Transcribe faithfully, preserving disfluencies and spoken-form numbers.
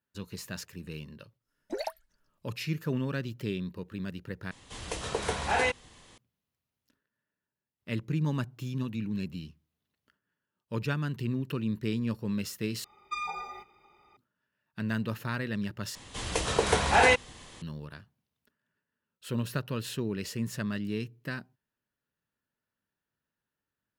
che sta scrivendo. Ho circa un'ora di tempo prima di preparare. È il primo mattino di lunedì. Ho già mantenuto l'impegno con me stesso, andando a fare la mia passeggiata. Un'ora. Sono stato al sole senza maglietta